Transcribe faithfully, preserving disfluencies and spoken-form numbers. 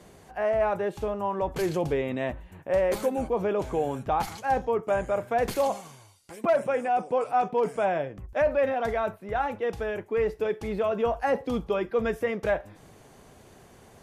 Eh, adesso non l'ho preso bene. Eh, comunque ve lo conta. Apple Pen, perfetto. Poi Pineapple, Apple Pen. Ebbene ragazzi, anche per questo episodio è tutto e come sempre